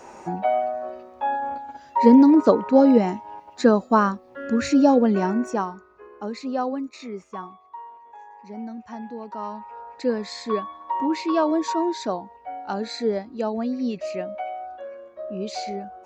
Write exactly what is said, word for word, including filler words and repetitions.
人能走多远？这话不是要问两脚，而是要问志向。人能攀多高？这事不是要问双手，而是要问意志。于是